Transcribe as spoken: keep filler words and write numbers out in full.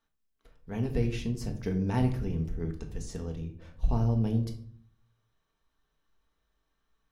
Renovations have dramatically improved the facility while maintaining